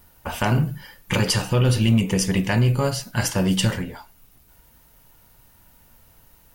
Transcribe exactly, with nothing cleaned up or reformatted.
Morazán rechazó los límites británicos hasta dicho río.